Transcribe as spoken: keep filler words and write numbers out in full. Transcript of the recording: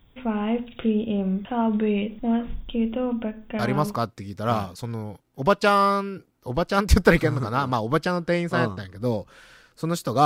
ファイブピーエム Carbate Mosquito Background ありますかって聞いたら、うん、そのおばちゃんおばちゃんって言ったらいけんのかなまあおばちゃんの店員さんやったんやけど、その人が